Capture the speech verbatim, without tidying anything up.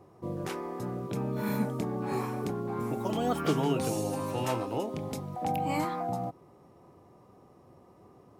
他のやつと飲んでてもそんなんなの？え？